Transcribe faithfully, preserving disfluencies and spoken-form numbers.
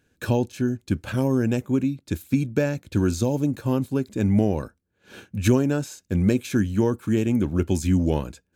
culture, to power and equity, to feedback, to resolving conflict, and more. Join us and make sure you're creating the ripples you want.